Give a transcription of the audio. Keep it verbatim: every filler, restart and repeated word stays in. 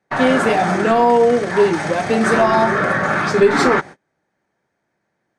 They have no really weapons at all, so they just sort of